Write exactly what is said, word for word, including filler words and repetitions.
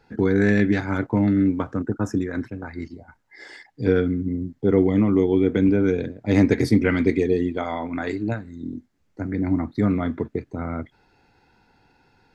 puede viajar con bastante facilidad entre las islas. Em, pero bueno, luego depende de... Hay gente que simplemente quiere ir a una isla y también es una opción, no hay por qué estar